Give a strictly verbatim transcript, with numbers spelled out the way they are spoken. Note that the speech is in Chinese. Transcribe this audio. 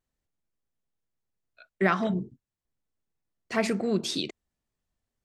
然后它是固体。